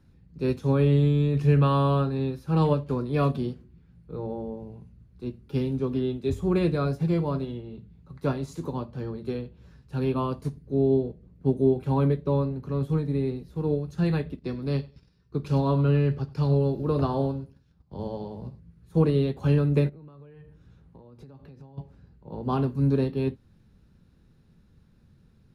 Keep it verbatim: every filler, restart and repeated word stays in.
이제 저희들만이 살아왔던 이야기, 어, 이제 개인적인 이제 소리에 대한 세계관이 각자 있을 것 같아요. 이제 자기가 듣고 보고 경험했던 그런 소리들이 서로 차이가 있기 때문에 그 경험을 바탕으로 우러나온 어, 소리에 관련된 음악을 어, 제작해서 어, 많은 분들에게